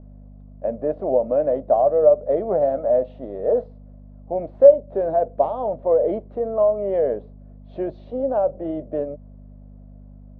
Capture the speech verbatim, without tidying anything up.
And this woman, a daughter of Abraham as she is, whom Satan had bound for eighteen long years, should she not be been